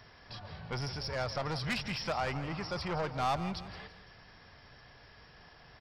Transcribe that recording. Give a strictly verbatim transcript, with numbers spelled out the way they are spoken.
Das ist das Erste. Aber das Wichtigste eigentlich ist, dass hier heute Abend